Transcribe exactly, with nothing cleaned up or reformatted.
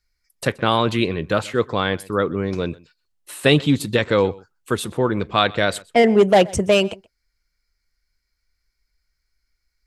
technology and industrial clients throughout New England. Thank you to Deco for supporting the podcast. And we'd like to thank